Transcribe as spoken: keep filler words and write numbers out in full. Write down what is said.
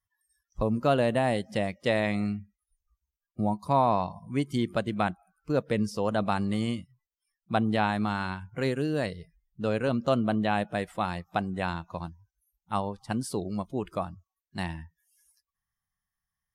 ผมก็เลยได้แจกแจงหัวข้อวิธีปฏิบัติเพื่อเป็นโสดาบันนี้บรรยายมาเรื่อยๆโดยเริ่มต้นบรรยายไปฝ่ายปัญญาก่อนเอาชั้นสูงมาพูดก่อนนะ